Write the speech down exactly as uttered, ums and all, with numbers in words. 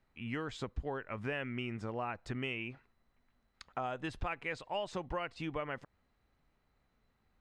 your support of them means a lot to me. Uh, this podcast also brought to you by my friend